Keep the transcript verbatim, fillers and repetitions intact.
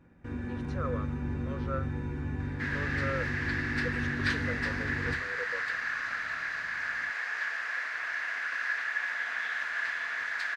Nie chciałam. Może... Może... Kiedyś tu się zajmę moją robotą.